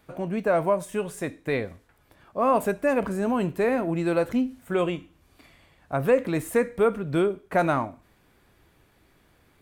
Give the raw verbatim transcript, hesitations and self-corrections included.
conduite à avoir sur cette terre. Or, cette terre est précisément une terre où l'idolâtrie fleurit, avec les sept peuples de Canaan.